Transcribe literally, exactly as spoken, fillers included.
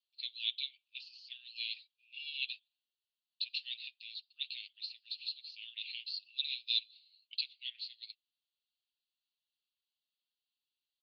Okay, well, I don't necessarily need to try and hit these breakout receivers, especially because I already have so many of them. What type of wide receiver?